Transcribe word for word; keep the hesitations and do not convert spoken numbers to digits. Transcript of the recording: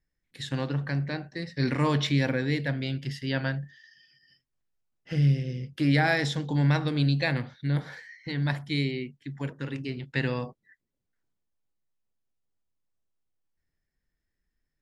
que son otros cantantes, el Rochi, R D también, que se llaman, eh, que ya son como más dominicanos, ¿no? Más que, que puertorriqueños, pero